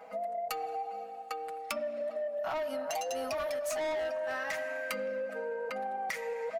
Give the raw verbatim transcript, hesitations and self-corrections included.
Oh, you make me wanna turn back.